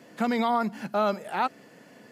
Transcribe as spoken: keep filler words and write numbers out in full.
coming on um, out